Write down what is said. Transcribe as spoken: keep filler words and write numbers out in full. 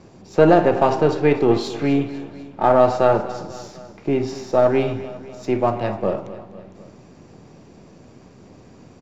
Select the fastest way to Sri Arasakesari Sivan Temple.